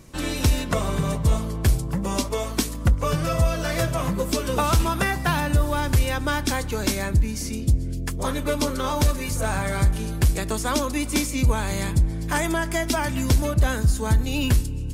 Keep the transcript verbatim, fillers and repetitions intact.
ọmọ mẹ́ta ló wá mi a máa kájọ ẹ̀ à ń bí sí. wọ́n ní pé mo náwó bí Sàràkí yàtọ̀ sáwọn bíi tí sí wáyà high market value mo dance wà ní.